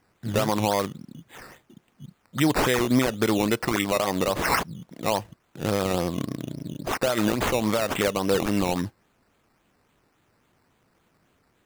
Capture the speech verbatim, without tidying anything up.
mm. där man har gjort sig medberoende till varandras ja, eh, ställning som världsledande inom